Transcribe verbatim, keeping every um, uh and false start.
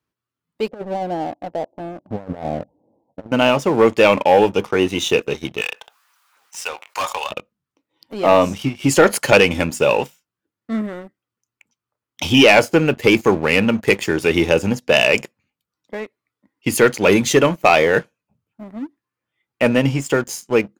Because why not at that point? Why not? And then I also wrote down all of the crazy shit that he did. So buckle up. Yes. Um, he, he starts cutting himself. Mm-hmm. He asks them to pay for random pictures that he has in his bag. Right. He starts lighting shit on fire. Mm-hmm. And then he starts, like,